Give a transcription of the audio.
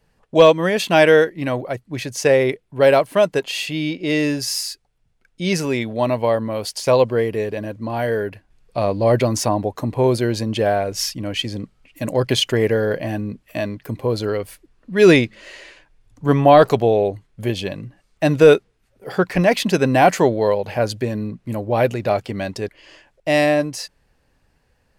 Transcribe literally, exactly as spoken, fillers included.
Well, Maria Schneider, you know, I, we should say right out front that she is easily one of our most celebrated and admired uh, large ensemble composers in jazz. You know, she's an, an orchestrator and and composer of really remarkable vision. And the her connection to the natural world has been, you know, widely documented. And